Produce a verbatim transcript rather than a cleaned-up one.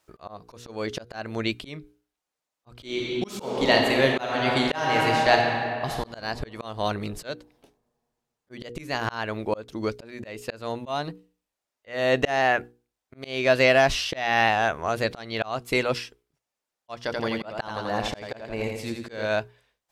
a koszovói csatár Muriki, aki huszonkilenc éves, bár mondjuk így ránézésre azt mondanád, hogy van harmincöt. Ugye tizenhárom gólt rúgott az idei szezonban, de még azért ez se azért annyira acélos, ha csak mondjuk a támadásaikat nézzük